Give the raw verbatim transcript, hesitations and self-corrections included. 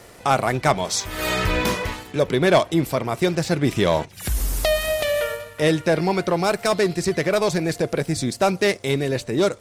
Arrancamos. Lo primero, información de servicio. El termómetro marca veintisiete grados en este preciso instante en el exterior.